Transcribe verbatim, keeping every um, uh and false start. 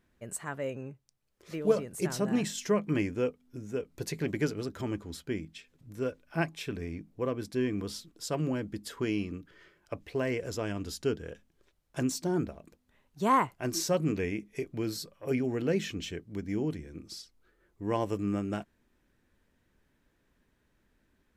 It's having the audience well, it suddenly there. struck me that, that, particularly because it was a comical speech, that actually what I was doing was somewhere between a play as I understood it and stand-up. Yeah. And suddenly it was oh, your relationship with the audience rather than that